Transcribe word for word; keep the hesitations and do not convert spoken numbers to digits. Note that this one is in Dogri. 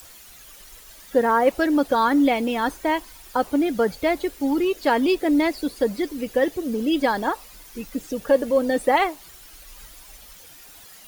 कराए पर मकान लैने आस्तै अपने बजटै च पूरी चाल्ली कन्नै सुसज्जत विकल्प मिली जाना इक सुखद बोनस ऐ।